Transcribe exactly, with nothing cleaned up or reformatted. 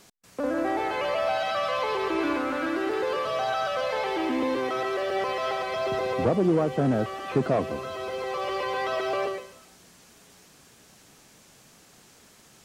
W S N S Chicago.